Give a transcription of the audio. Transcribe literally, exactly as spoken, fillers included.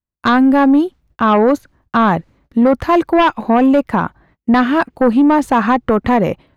ᱟᱝᱜᱟᱢᱤ, ᱟᱣᱚᱥ ᱟᱨ ᱞᱳᱛᱷᱟᱞ ᱠᱚᱣᱟᱜ ᱦᱚᱲ ᱞᱮᱠᱷᱟ ᱱᱟᱦᱟᱜ ᱠᱳᱦᱤᱢᱟ ᱥᱟᱦᱟᱨ ᱴᱚᱴᱷᱟ ᱨᱮ